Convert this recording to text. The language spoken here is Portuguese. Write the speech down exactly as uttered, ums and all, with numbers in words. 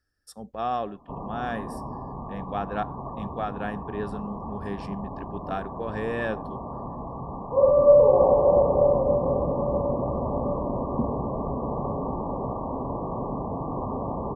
São Paulo e tudo mais, é enquadrar, enquadrar a empresa no, no regime tributário correto.